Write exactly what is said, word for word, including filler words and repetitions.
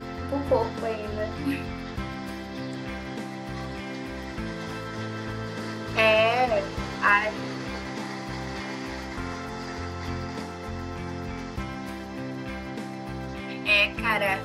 Bu fofo ainda. É, ai. É, cara,